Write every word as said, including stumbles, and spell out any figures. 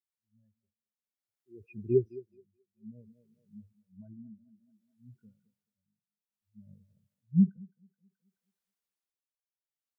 Очень резко, малина, ника, ника.